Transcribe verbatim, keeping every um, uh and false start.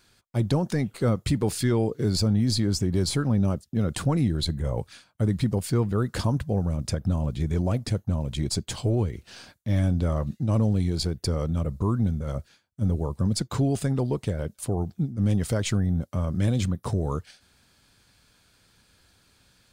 I don't think uh, people feel as uneasy as they did, certainly not, you know, twenty years ago. I think people feel very comfortable around technology. They like technology. It's a toy. And um, not only is it uh, not a burden in the in the workroom, it's a cool thing to look at for the manufacturing uh, management core.